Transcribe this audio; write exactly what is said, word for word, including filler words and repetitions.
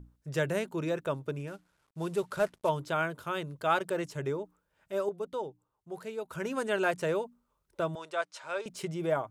जॾहिं कुरियर कंपनीअ मुंहिंजो ख़त पहुचाइण खां इंकार करे छॾियो ऐं उबतो मूंखे इहो खणी वञण लाइ चयो, त मुंहिंजा छह ई छिॼी विया।